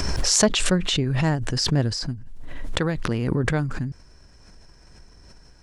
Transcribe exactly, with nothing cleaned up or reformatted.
Such virtue had this medicine. Directly it were drunken,